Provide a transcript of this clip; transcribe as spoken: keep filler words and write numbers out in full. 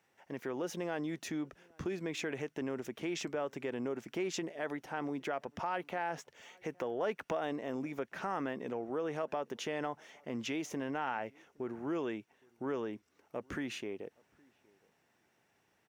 And if you're listening on YouTube, please make sure to hit the notification bell to get a notification every time we drop a podcast. Hit the like button and leave a comment. It'll really help out the channel, and Jason and I would really, really appreciate it.